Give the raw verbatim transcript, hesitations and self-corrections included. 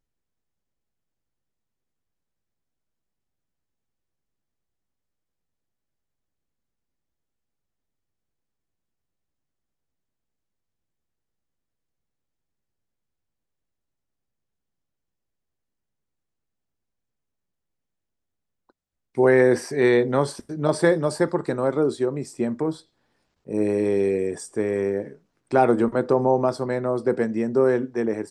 Pues eh, no, s- no sé, no sé por qué no he reducido mis tiempos. Eh, este, claro, yo me tomo más o menos, dependiendo del, del ejercicio.